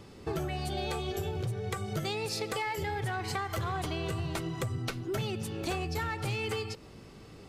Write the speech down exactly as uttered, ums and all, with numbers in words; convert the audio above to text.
देश